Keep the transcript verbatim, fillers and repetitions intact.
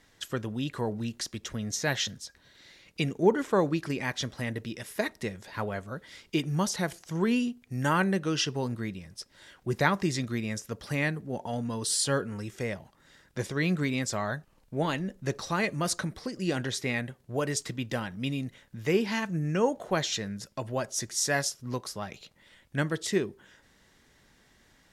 for the week or weeks between sessions. In order for a weekly action plan to be effective, however, it must have three non-negotiable ingredients. Without these ingredients, the plan will almost certainly fail. The three ingredients are: one, the client must completely understand what is to be done, meaning they have no questions of what success looks like. Number two,